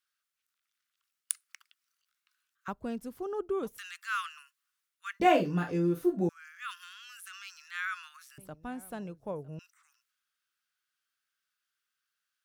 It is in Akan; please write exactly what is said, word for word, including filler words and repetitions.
Akwantufo no duro Senegal no wodai ma erefu bo were ho nzama nyinara ma wosinsapansa ne kor ho